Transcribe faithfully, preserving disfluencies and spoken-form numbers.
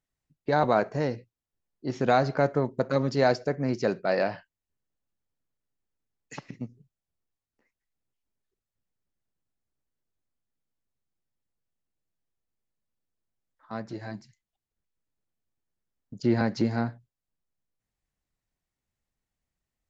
क्या बात है। इस राज का तो पता मुझे आज तक नहीं चल पाया। हाँ जी, हाँ जी। जी हाँ, जी हाँ।